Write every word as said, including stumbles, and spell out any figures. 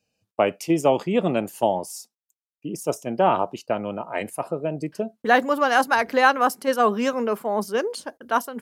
Bei thesaurierenden Fonds, wie ist das denn da? Habe ich da nur eine einfache Rendite? Vielleicht muss man erst mal erklären, was thesaurierende Fonds sind. Das sind